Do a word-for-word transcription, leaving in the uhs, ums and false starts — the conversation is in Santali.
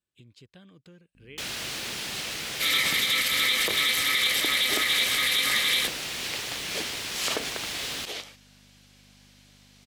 ᱤᱧ ᱪᱮᱛᱟᱱ ᱩᱛᱟᱹᱨ ᱨᱮᱰ